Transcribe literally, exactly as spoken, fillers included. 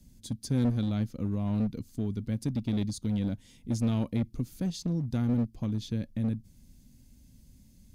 to turn her life around for the better. Dikeledi Skonyela is now a professional diamond polisher and a